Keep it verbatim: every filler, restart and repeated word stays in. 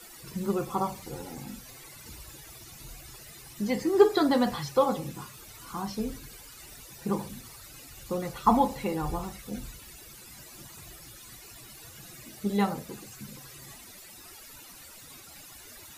등급을 받았어요. 이제 등급전 되면 다시 떨어집니다. 다시 들어갑니다. 너네 다 못해 라고 하시고 딜량을 보겠습니다.